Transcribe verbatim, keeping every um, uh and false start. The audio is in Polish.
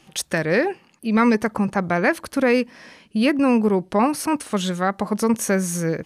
cztery i mamy taką tabelę, w której jedną grupą są tworzywa pochodzące z